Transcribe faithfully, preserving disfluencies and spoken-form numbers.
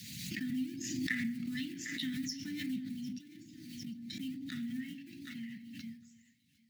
Comings and goings transfer with meetings between unlike characters.